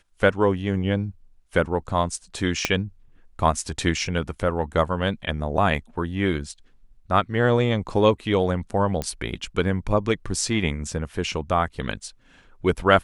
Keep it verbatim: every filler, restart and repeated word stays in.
federal union, federal constitution, constitution of the federal government, and the like were used, not merely in colloquial informal speech, but in public proceedings and official documents, with reference